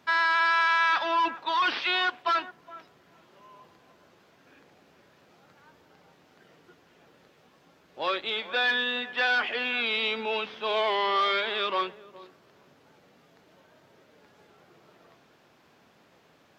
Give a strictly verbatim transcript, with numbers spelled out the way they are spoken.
كشطت وإذا الجحيم سعرت